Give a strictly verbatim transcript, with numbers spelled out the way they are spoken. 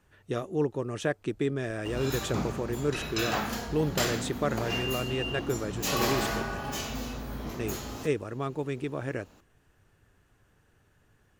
ja ulkona on säkki pimeää ja yhdeksän koforin myrsky ja lunta lensi parhaimmillaan niin, että näkyväisyys oli viisikymmentä. Niin ei varmaan kovin kiva herätä.